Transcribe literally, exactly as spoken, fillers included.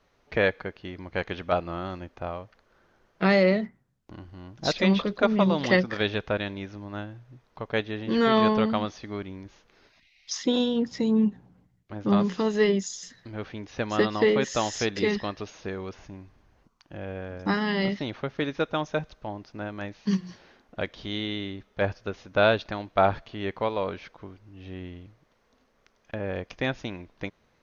Queca aqui, moqueca de banana e tal. Ah, é? Uhum. Acho Acho que que a eu gente nunca nunca comi falou muito do moqueca. vegetarianismo, né? Qualquer dia a gente podia trocar Não, umas figurinhas. sim, sim. Mas Vamos nossa, fazer isso. meu fim de Você semana não foi tão fez feliz que? quanto o seu, assim. É, Ah, é. assim, foi feliz até um certo ponto, né? Mas aqui perto da cidade tem um parque ecológico de é, que tem assim, tem